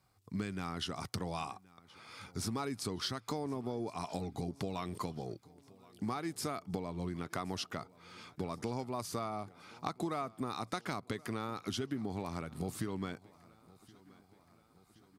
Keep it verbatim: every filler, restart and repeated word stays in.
Ménage à trois s Maricou Šakónovou a Olgou Polankovou. Marica bola Lolina kamoška. Bola dlhovlasá, akurátna a taká pekná, že by mohla hrať vo filme.